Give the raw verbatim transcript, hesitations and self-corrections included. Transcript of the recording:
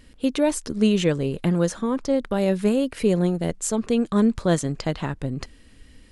He dressed leisurely and was haunted by a vague feeling that something unpleasant had happened.